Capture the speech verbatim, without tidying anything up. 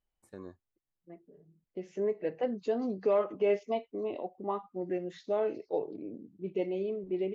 seni. Kesinlikle. Kesinlikle. Tabii canım, gör, gezmek mi okumak mı demişler. O, bir deneyim birebir